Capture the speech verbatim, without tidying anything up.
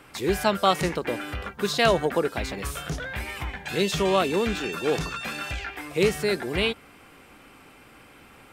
じゅうさんパーセント とトップシェアを誇る会社です。年商はよんじゅうごおく、へいせいごねん